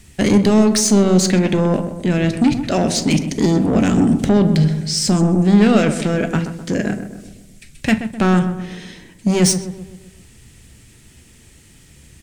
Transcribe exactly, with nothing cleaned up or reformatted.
Idag så ska vi då göra ett nytt avsnitt i våran podd som vi gör för att peppa, ge